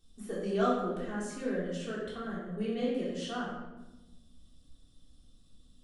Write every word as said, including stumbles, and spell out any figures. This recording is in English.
that the elk will pass here in a short time. We may get a shot.